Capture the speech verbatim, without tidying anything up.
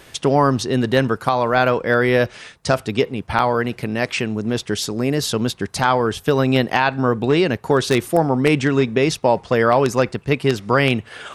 storms in the Denver, Colorado area. Tough to get any power, any connection with Mister Salinas, so Mister Towers filling in admirably. And, of course, a former Major League Baseball player. I always like to pick his brain